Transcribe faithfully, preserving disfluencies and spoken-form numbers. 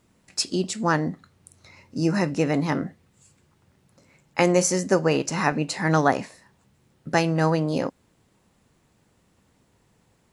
to each one you have given him. And this is the way to have eternal life, by knowing you